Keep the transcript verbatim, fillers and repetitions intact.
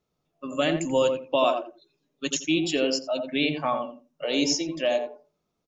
Wentworth Park, which features a greyhound racing track.